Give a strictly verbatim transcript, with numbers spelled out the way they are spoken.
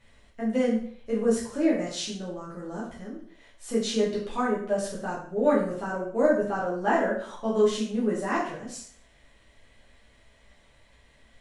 And then it was clear that she no longer loved him, since she had departed thus without warning, without a word, without a letter, although she knew his address.